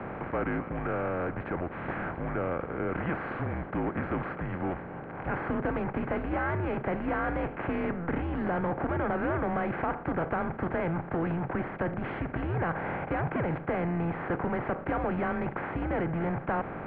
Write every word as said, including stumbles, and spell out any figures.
fare una, diciamo, un uh, riassunto esaustivo. Assolutamente, italiani e italiane che brillano come non avevano mai fatto da tanto tempo in questa disciplina e anche nel tennis. Come sappiamo, Jannik Sinner è diventato